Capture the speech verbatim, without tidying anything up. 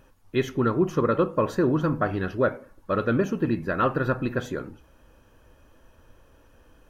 És conegut sobretot pel seu ús en pàgines web, però també s'utilitza en altres aplicacions.